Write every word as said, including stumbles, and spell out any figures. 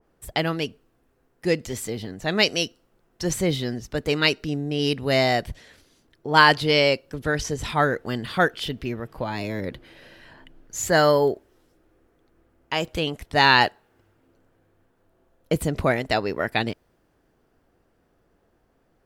I don't make good decisions. I might make decisions, but they might be made with logic versus heart when heart should be required. So I think that it's important that we work on it.